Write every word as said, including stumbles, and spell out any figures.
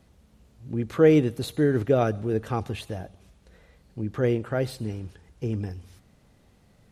We pray that the Spirit of God would accomplish that. We pray in Christ's name, amen.